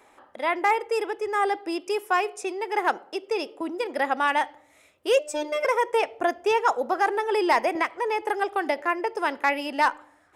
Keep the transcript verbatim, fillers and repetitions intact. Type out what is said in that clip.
രണ്ടായിരത്തി ഇരുപത്തിനാല് P T five ചിഹ്നഗ്രഹം ഇത്തിരി കുഞ്ഞൻ ഗ്രഹമാണ്. ഈ ചിഹ്നഗ്രഹത്തെ പ്രത്യേക ഉപകരണങ്ങളില്ലാതെ നഗ്നനേത്രങ്ങൾ കൊണ്ട് കണ്ടെത്തുവാൻ കഴിയില്ല.